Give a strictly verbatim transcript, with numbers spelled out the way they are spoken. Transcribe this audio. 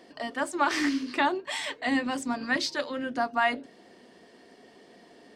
äh, das machen kann, äh, was man möchte, ohne dabei